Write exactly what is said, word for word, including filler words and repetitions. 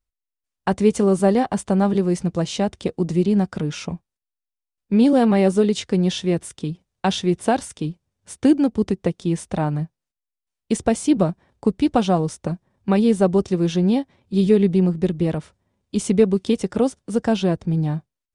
Ответила Золя, останавливаясь на площадке у двери на крышу. Милая моя Золечка, не шведский, а швейцарский, стыдно путать такие страны. И спасибо, купи, пожалуйста, моей заботливой жене ее любимых берберов, и себе букетик роз закажи от меня.